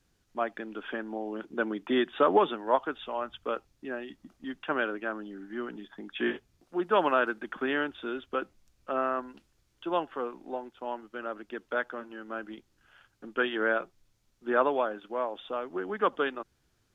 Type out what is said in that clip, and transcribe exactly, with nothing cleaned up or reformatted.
make them defend more than we did. So it wasn't rocket science, but, you know, you, you come out of the game and you review it and you think, gee, we dominated the clearances, but um, Geelong for a long time have been able to get back on you and maybe and beat you out the other way as well. So we, we got beaten on